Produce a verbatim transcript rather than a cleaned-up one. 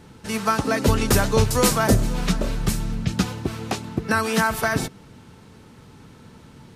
The bank like only Jago provide. Now we have fashion.